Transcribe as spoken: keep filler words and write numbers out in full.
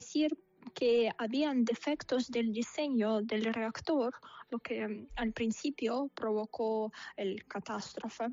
decir que habían defectos del diseño del reactor, lo que al principio provocó el catástrofe.